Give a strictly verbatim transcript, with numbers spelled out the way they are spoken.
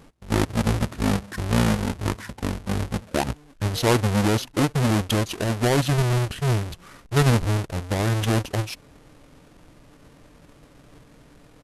Inside the U S, opioid deaths are rising in the teens, many of whom are buying drugs on